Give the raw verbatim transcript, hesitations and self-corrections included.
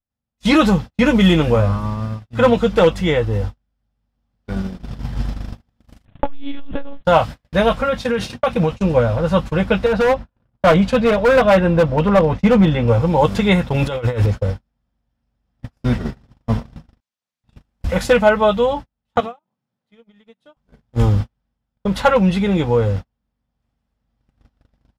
뒤로 뒤로 밀리는 거예요. 아, 음. 그러면 그때 어떻게 해야 돼요? 음. 자, 내가 클러치를 십밖에 못 준 거야. 그래서 브레이크를 떼서 자, 이 초 뒤에 올라가야 되는데 못 올라가고 뒤로 밀린 거야. 그러면 어떻게 해, 동작을 해야 될까요? 엑셀을 엑셀 밟아도 차가 뒤로 밀리겠죠? 응. 그럼 차를 움직이는 게 뭐예요?